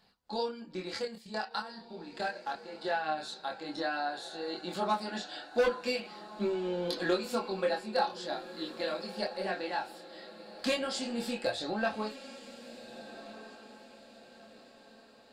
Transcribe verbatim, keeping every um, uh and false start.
con diligencia al publicar aquellas, aquellas eh, informaciones, porque mmm, lo hizo con veracidad, o sea, el que la noticia era veraz. ¿Qué no significa, según la juez,